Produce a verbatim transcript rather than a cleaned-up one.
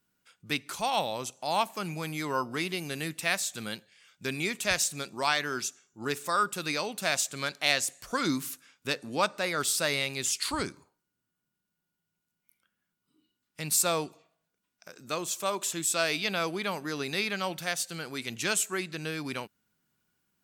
Because often when you are reading the New Testament, the New Testament writers refer to the Old Testament as proof that what they are saying is true. And so those folks who say, you know, we don't really need an Old Testament, we can just read the New, we don't